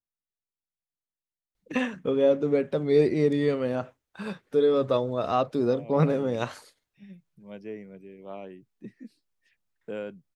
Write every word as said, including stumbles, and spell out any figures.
तो गया तू बेटा मेरे एरिया में आ, तुझे बताऊंगा आ तू इधर हाँ कोने में भाई, आ। मजे ही मजे भाई। तो